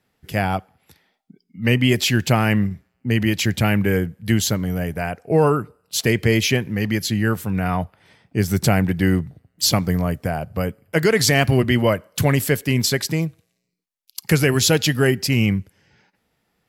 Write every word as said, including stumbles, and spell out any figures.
cap. Maybe it's your time. Maybe it's your time to do something like that, or stay patient. Maybe it's a year from now is the time to do something like that. But a good example would be what, twenty fifteen, sixteen? Because they were such a great team.